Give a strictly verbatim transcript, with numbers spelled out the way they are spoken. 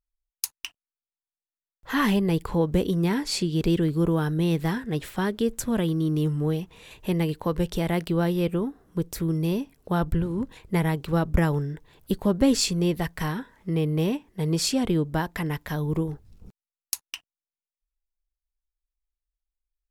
Haha hena ikombe inya cigĩrĩirwo igũrũ wa metha na ibangĩtwo raini-inĩ ĩmwe. Hena gĩkombe kĩa rangi wa yellow, mũtune, wa blue na rangi wa brown. Ikombe ici nĩ thaka, nene na nĩ cia rĩũmba kana kaurũ.